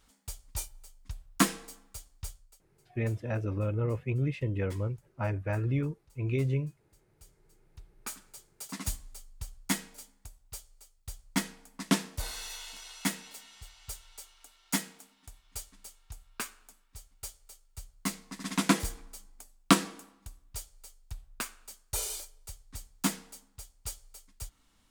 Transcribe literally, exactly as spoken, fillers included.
As a learner of English and German, I value engaging